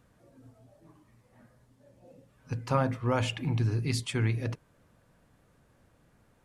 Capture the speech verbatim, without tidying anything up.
The tide rushed into the estuary at